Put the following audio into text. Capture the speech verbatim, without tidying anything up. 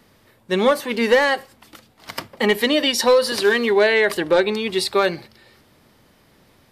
Then once we do that, and if any of these hoses are in your way or if they're bugging you, just go ahead and